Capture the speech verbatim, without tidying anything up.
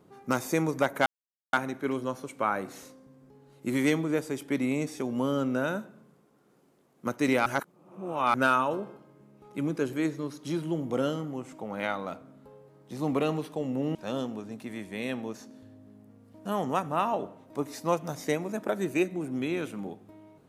Nascemos da carne pelos nossos pais e vivemos essa experiência humana, material, carnal, e muitas vezes nos deslumbramos com ela, deslumbramos com o mundo em que vivemos. Não, não há mal, porque se nós nascemos é para vivermos mesmo.